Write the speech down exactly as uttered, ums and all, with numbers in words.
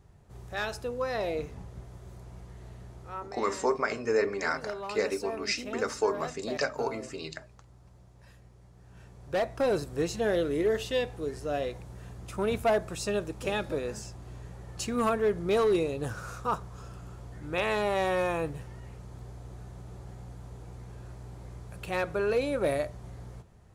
Passed away. Come forma indeterminata, che è riconducibile a forma finita o infinita. Beckpo's visionary leadership was like twenty-five percent of the campus. two hundred million. Man. I can't believe it.